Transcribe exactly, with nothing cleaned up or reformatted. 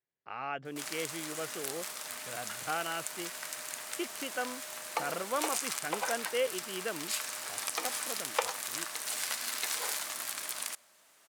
आधुनिकेषु युवसु श्रद्धा नास्ति, शिक्षितं सर्वमपि शङ्कन्ते इतीदं कष्टप्रदम् अस्ति।